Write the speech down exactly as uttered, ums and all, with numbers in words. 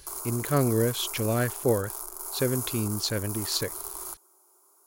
in Congress, July fourth, seventeen seventy-six.